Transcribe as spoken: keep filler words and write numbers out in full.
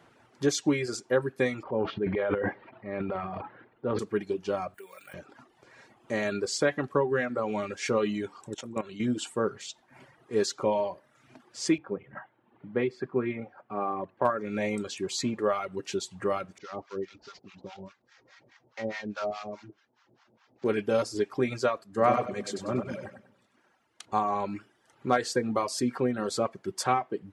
just squeezes everything closer together and uh, does a pretty good job doing that. And the second program that I want to show you, which I'm going to use first, is called CCleaner. Basically, uh, part of the name is your C drive, which is the drive that your operating system is on. And um, what it does is it cleans out the drive, makes it run better. Um, nice thing about CCleaner is up at the top, it